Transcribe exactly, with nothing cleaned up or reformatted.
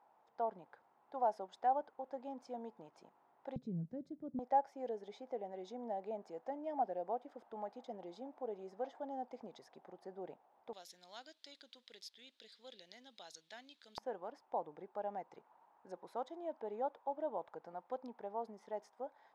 Вторник. Това съобщават от агенция Митници. Причината е, че платни такси и разрешителен режим на агенцията няма да работи в автоматичен режим поради извършване на технически процедури. Това се налага, тъй като предстои прехвърляне на база данни към сървър с по-добри параметри. За посочения период обработката на пътни превозни средства